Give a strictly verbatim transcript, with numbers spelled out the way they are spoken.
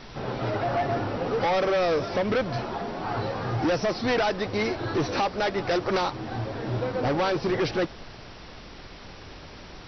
और समृद्ध यशस्वी राज्य की स्थापना की कल्पना भगवान श्री कृष्ण